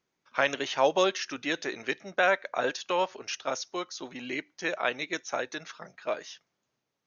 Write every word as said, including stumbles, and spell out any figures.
Heinrich Haubold studierte in Wittenberg, Altdorf und Straßburg sowie lebte einige Zeit in Frankreich.